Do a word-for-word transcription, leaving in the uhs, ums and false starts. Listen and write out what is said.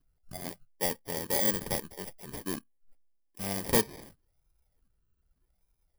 but uh, the other side is just pretty good. Uh, but